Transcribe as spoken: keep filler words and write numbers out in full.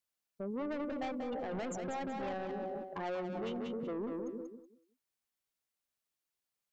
Can you recommend me a restaurant where I am really pleased?